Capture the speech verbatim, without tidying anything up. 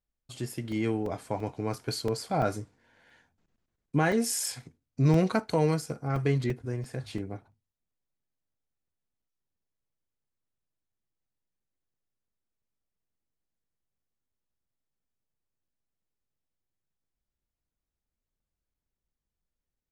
de seguir o- a forma como as pessoas fazem. Mas nunca tomo essa- a bendita da iniciativa.